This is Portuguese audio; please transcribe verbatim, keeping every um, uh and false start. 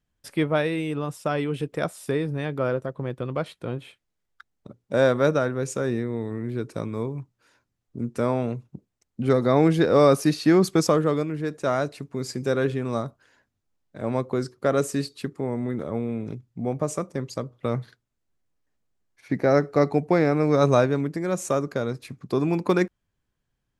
Diz que vai lançar aí o G T A seis, né? A galera tá comentando bastante. É é verdade, vai sair o G T A novo. Então, jogar um. G- ó, assistir os pessoal jogando G T A, tipo, se interagindo lá. É uma coisa que o cara assiste, tipo, é mui- é um bom passatempo, sabe? Pra ficar acompanhando as lives é muito engraçado, cara. Tipo, todo mundo conectado.